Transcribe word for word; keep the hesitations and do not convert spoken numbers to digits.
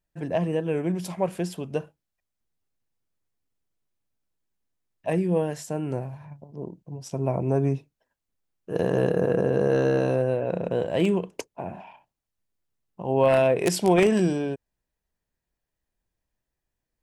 الاهلي ده اللي بيلبس احمر في اسود ده. ايوه استنى، اللهم صل على النبي. آه... ايوه. آه، هو اسمه ايه؟